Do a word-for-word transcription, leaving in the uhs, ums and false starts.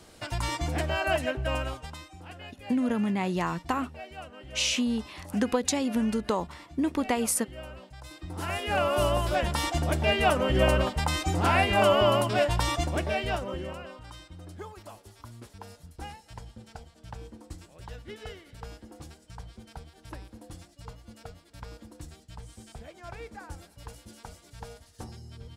Nu rămânea ea a ta? Și după ce ai vândut-o, nu puteai să...